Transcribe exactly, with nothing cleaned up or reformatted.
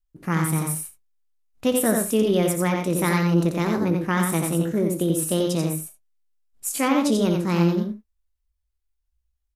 Process. Pixel Studio's web design and development process includes these stages: strategy and planning,